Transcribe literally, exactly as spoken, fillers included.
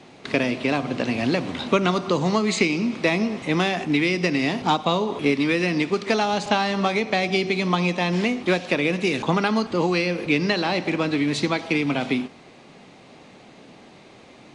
කරයි කියලා අපිට දැනගන්න ලැබුණා. ඒත් නමුත් ඔහොම විසින් දැන් එම නිවේදනය ආපහු ඒ නිවේදනය නිකුත් කළ අවස්ථාවෙන් වගේ පැය කිහිපයකින් මම හිතන්නේ ඉවත් කරගෙන තියෙනවා. කොහොම නමුත් ඔහු ඒ ගෙන්නලා ඒ පිළිබඳව විමසීමක් කිරීමට අපි